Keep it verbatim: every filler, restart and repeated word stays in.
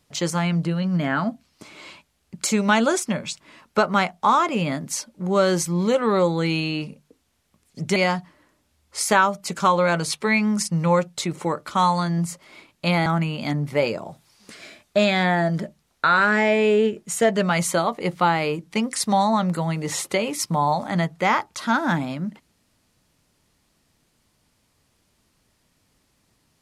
as I am doing now, to my listeners. But my audience was literally south to Colorado Springs, north to Fort Collins, and, and Vail. And I said to myself, if I think small, I'm going to stay small. And at that time,